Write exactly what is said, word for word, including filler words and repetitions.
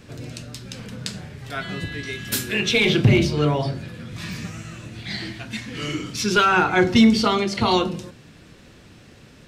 I'm gonna change the pace a little. This is uh, our theme song. It's called